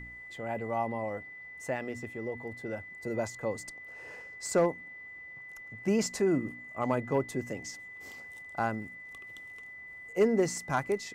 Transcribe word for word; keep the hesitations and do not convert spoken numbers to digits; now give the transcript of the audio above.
to Adorama or Sammy's if you're local to the, to the West Coast. So these two are my go-to things. Um, in this package,